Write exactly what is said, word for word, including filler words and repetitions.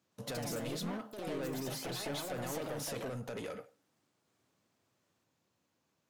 el jansenisme i la Il·lustració espanyola del segle anterior.